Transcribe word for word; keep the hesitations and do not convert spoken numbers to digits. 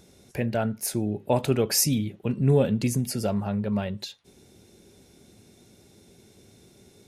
Pendant zu Orthodoxie und nur in diesem Zusammenhang gemeint.